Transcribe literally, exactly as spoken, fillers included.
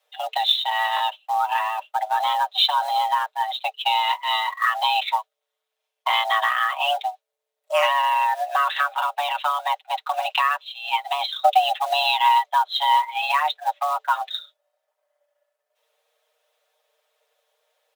routes uh, voor, uh, voor de Bonaire. Dat is al inderdaad een stukje uh, A negen uh, naar de A één toe. Uh, nou, we gaan proberen vooral met, met communicatie en de mensen goed informeren dat ze uh, juist aan de voorkant